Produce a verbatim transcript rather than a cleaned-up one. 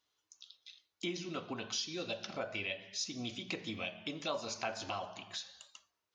És una connexió de carretera significativa entre els estats bàltics.